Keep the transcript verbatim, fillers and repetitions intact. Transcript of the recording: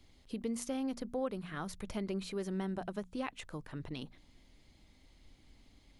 He'd been staying at a boarding house pretending she was a member of a theatrical company.